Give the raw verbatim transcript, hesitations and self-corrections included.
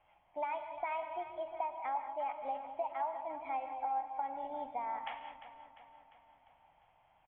Gleichzeitig ist das auch der letzte Aufenthaltsort von Lisa.